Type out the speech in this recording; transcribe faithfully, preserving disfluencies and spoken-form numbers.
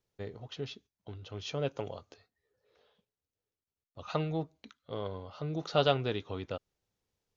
네, 혹시 시- 엄청 시원했던 것 같아. 막 한국 어 한국 사장들이 거의 다